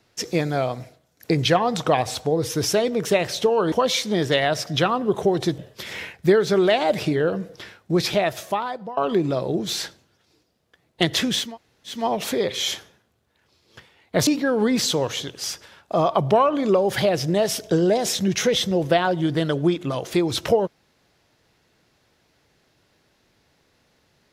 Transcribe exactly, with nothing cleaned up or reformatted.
In um, in John's gospel, it's the same exact story. The question is asked, John records it, there's a lad here which hath five barley loaves and two small, small fish. As eager resources, uh, a barley loaf has less, less nutritional value than a wheat loaf. It was poor.